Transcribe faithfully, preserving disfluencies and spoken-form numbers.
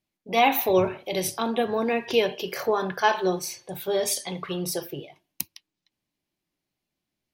Therefore, it is under monarchy of King Juan Carlos the First and Queen Sofia.